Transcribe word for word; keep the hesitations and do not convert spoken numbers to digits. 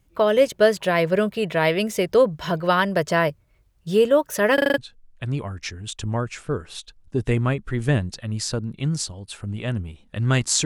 College बस ड्राइवरों की ड्राइविंग से तो भगवान बचाए। ये लोग सड़क and the archers to march first, that they might prevent any sudden insults from the enemy and might